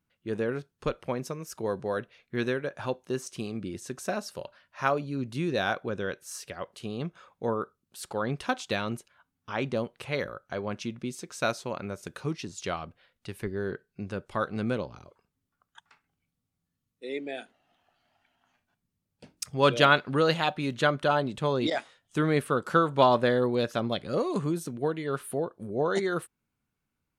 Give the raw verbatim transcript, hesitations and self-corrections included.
You're there to put points on the scoreboard. You're there to help this team be successful. How you do that, whether it's scout team or scoring touchdowns, I don't care. I want you to be successful, and that's the coach's job to figure the part in the middle out. Amen. Well, John, really happy you jumped on. You totally yeah. threw me for a curveball there with, I'm like, oh, who's the Warrior for Warrior